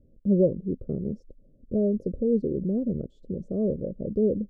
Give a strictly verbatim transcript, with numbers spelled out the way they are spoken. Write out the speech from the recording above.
I won't, he promised, but I don't suppose it would matter much to Miss Oliver if I did.